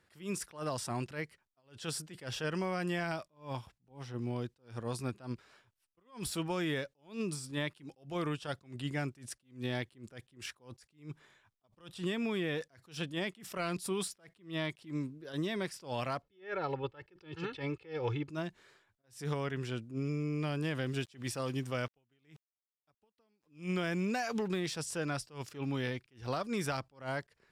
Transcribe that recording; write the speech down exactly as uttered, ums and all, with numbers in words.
Queen skladal soundtrack, ale čo sa týka šermovania, oh, bože môj, to je hrozné. Tam v prvom súboji je on s nejakým obojručákom gigantickým, nejakým takým škótským a proti nemu je akože nejaký Francúz s takým nejakým, ja neviem, jak z toho rapier, alebo takéto niečo mm. tenké, ohybné. Ja si hovorím, že no neviem, že či by sa oni dvaja pobili. A potom, no je najobľúbenejšia scéna z toho filmu je, keď hlavný záporák